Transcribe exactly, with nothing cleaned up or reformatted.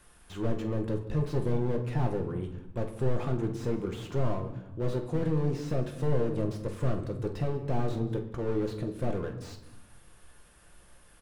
Regiment of Pennsylvania Cavalry, but four hundred sabres strong, was accordingly sent full against the front of the ten thousand victorious Confederates.